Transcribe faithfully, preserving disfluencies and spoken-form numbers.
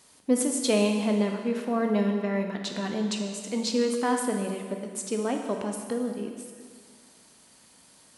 Missus Jane had never before known very much about interest, and she was fascinated with its delightful possibilities.